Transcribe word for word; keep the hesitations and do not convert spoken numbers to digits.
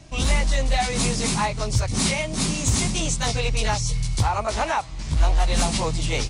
Legendary music icons sa ten key cities ng Pilipinas para maghanap ng kanilang protege.